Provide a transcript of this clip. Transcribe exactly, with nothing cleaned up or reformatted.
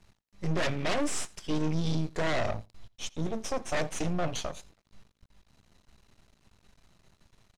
In der Meistriliiga spielen zurzeit zehn Mannschaften.